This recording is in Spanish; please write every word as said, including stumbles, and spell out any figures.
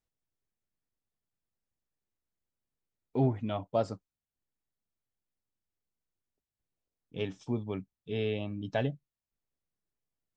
Uy, no, paso. El fútbol en Italia.